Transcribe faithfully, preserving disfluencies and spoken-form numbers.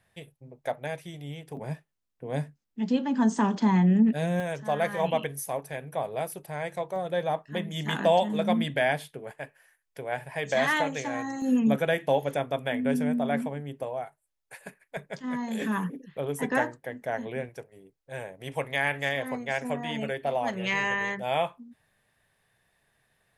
กับหน้าที่นี้ถูกไหมถูกไหมอาที่เป็นคอนซัลแทนเออตอนใช่แรกเขามาเป็นเซาท์แทนก่อนแล้วสุดท้ายเขาก็ได้รับคอนไม่มีมีซัลแทโต๊ะแล้วก็นมีแบชถูกไหมถูกไหมให้แบใช่ชเขาหนึ่งใช่อันแล้วก็ได้โต๊ะประจำตำแหน่อืงด้วยใช่ไหมตอนแรกเขาไม่มมีโต๊ะอะ ใช่ค่ะ เรารู้แต่ก็สึกกลางกลางกลางเรื่องจะมีเออมีผลงานไงใช่ผลงานใช่เขาดีมาโดยตลอดไงมีผลงาผู้หญิงคนนี้นเนาะ